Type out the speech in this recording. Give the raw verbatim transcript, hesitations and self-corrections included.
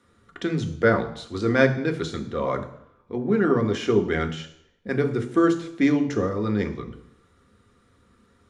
Clifton's Bounce was a magnificent dog, a winner on the show bench, and of the first field trial in England.